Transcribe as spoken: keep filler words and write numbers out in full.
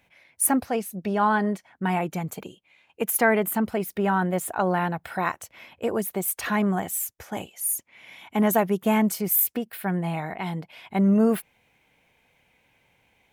someplace beyond my identity. It started someplace beyond this Alana Pratt. It was this timeless place. And as I began to speak from there and, and move